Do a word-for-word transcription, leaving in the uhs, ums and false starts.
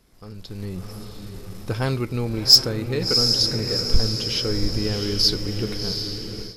underneath. The hand would normally stay here, but I'm just going to get a pen to show you the areas that we look at.